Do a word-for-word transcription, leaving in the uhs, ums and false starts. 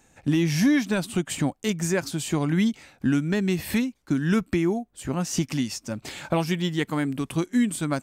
les juges d'instruction exercent sur lui le même effet que l'E P O sur un cycliste. Alors je dis, il y a quand même d'autres unes ce matin.